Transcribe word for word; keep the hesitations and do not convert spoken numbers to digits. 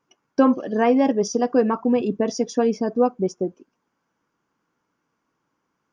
Tomb Raider bezalako emakume hipersexualizatuak, bestetik.